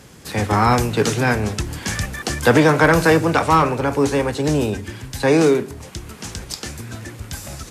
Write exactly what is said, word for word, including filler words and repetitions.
Saya faham, Cik Roslan. Tapi kadang-kadang saya pun tak faham kenapa saya macam ni. Saya...